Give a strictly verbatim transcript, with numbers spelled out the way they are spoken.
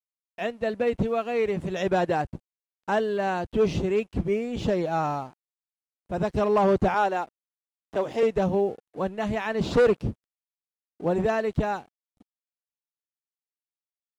عند البيت وغيره في العبادات ألا تشرك بي شيئا. فذكر الله تعالى توحيده والنهي عن الشرك، ولذلك